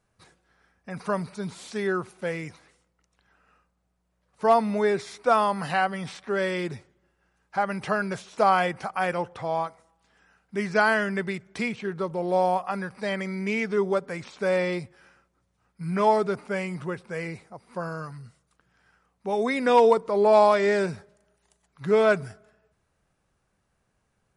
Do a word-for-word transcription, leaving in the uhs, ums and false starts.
and from sincere faith, from which some, having strayed, having turned aside to idle talk, desiring to be teachers of the law, understanding neither what they say nor the things which they affirm. But we know what the law is, good